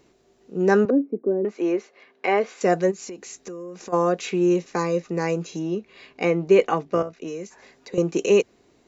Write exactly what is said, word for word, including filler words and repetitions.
Number sequence is S seven six two four three five nine T and date of birth is twenty eight